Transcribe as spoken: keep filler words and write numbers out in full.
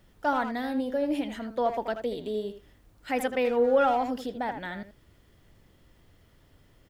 ก่อนหน้านี้ก็ยังเห็นทำตัวปกติดีใครจะไปรู้หรอว่าเขาคิดแบบนั้น